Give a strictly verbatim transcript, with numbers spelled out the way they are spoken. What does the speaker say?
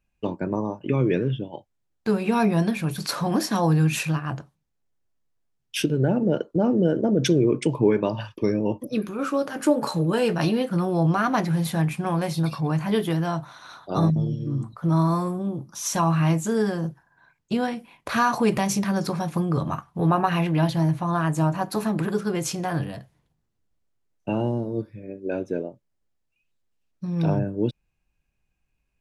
老干妈吗？幼儿园的时候对，幼儿园的时候就从小我就吃辣的。吃的那么那么那么重油重口味吗？朋友，你不是说它重口味吧？因为可能我妈妈就很喜欢吃那种类型的口味，她就觉得，嗯，啊，可能小孩子，因为她会担心她的做饭风格嘛。我妈妈还是比较喜欢放辣椒，她做饭不是个特别清淡的人。啊，OK，了解了。哎嗯，呀，我